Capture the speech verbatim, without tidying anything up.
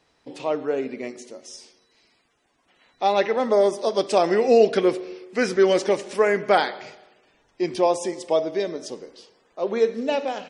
tirade against us. And I can remember at the time we were all kind of visibly almost kind of thrown back into our seats by the vehemence of it. Uh, we had never